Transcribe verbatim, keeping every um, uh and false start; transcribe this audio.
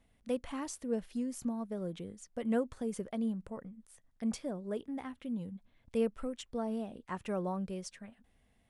They passed through a few small villages, but no place of any importance, until, late in the afternoon, they approached Blaye after a long day's tramp.